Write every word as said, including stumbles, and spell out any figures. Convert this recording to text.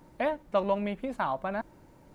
เอ๊ะตกลงมีพี่สาวปะนะ